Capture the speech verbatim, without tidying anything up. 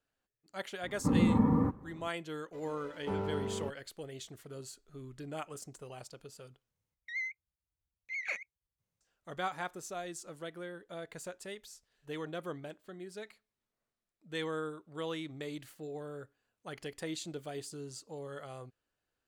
Actually, I guess a reminder or a very short explanation for those who did not listen to the last episode. Are about half the size of regular uh, cassette tapes. They were never meant for music. They were really made for like dictation devices or um,